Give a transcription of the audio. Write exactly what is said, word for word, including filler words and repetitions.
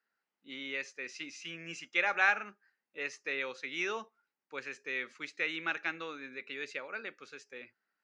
Y este, sí, sin ni siquiera hablar, este, o seguido, pues este, fuiste ahí marcando desde que yo decía, órale, pues este,